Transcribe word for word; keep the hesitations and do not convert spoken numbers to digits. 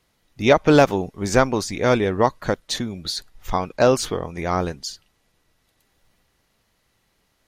The upper level resembles the earlier rock-cut tombs found elsewhere on the islands.